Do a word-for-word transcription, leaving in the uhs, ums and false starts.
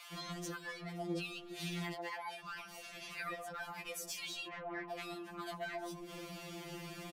Network.